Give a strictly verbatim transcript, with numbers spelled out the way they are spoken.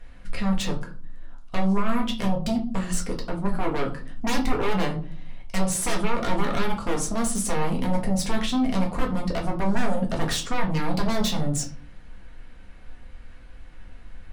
caoutchouc, a large and deep basket of wickerwork made to order, and several other articles necessary in the construction and equipment of a balloon of extraordinary dimensions.